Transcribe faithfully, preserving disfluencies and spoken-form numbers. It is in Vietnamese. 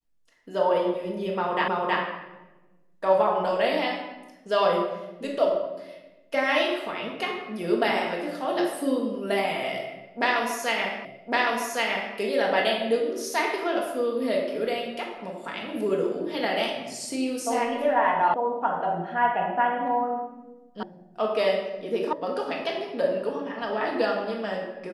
Rồi nhiều, nhiều màu đặc, màu đặc, cầu vồng đồ đấy ha. Rồi tiếp tục, cái khoảng cách giữa bà và cái khối lập phương là bao xa? Bao xa, kiểu như là bà đang đứng sát cái khối lập phương hay là kiểu đang cách một khoảng vừa đủ hay là đang siêu Tôi xa? nghĩ là nó tôi khoảng tầm hai cánh tay thôi. Ok, vậy thì không, vẫn có khoảng cách nhất định, cũng không hẳn là quá gần, nhưng mà kiểu